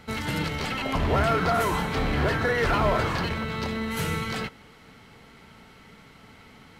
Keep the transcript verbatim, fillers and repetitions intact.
Well done. Victory is ours.